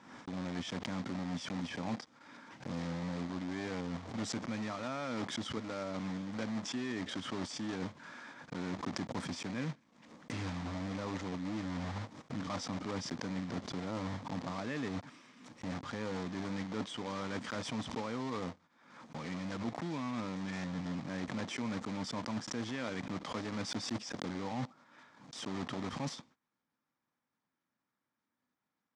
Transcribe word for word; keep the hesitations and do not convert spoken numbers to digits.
On avait chacun un peu nos missions différentes. Et on a évolué euh, de cette manière-là, euh, que ce soit de, la, de l'amitié et que ce soit aussi euh, euh, côté professionnel. Et euh, on est là aujourd'hui euh, grâce un peu à cette anecdote-là euh, en parallèle. Et, et après, euh, des anecdotes sur euh, la création de Sporeo. Euh, bon, il y en a beaucoup, hein, mais avec Mathieu, on a commencé en tant que stagiaire avec notre troisième associé qui s'appelle Laurent sur le Tour de France.